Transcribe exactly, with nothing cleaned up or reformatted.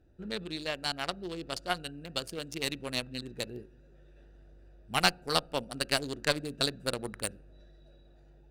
ஒன்றுமே புரியல. நான் நடந்து போய் பஸ் ஸ்டாண்ட் நின்று பஸ் வந்து ஏறி போனேன் அப்படின்னு எழுதியிருக்காரு. மனக்குழப்பம். அந்த அது ஒரு கவிதை தலைப்பு பெற போட்டுக்காரு.